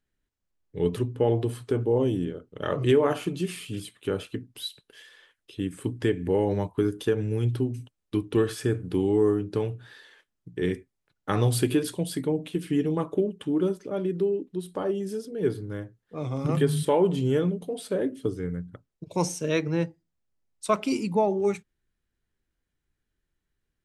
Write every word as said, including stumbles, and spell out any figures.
Outro polo do futebol aí, ó. Ah, eu acho difícil, porque eu acho que, que futebol é uma coisa que é muito do torcedor, então, é, a não ser que eles consigam que vire uma cultura ali do- dos países mesmo, né? Porque Aham. só o dinheiro não consegue fazer, né, cara? Não consegue, né? Só que igual hoje